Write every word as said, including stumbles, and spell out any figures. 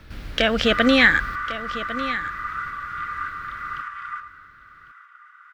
แกโอเคปะเนี่ยแกโอเคปะเนี่ย